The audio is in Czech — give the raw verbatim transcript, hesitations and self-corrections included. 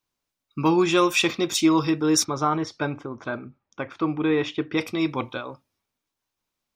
Bohužel všechny přílohy byly smazány spam filtrem, tak v tom bude ještě pěknej bordel.